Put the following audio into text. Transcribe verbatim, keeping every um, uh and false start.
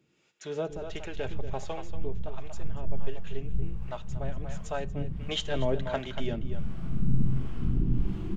Zusatzartikel der Verfassung durfte Amtsinhaber Bill Clinton nach zwei Amtszeiten nicht erneut kandidieren.